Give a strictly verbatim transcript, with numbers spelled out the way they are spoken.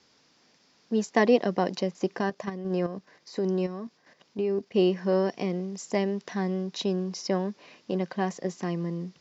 we studied about Jessica Tan Soon Neo, Liu Peihe and Sam Tan Chin Siong in the class assignment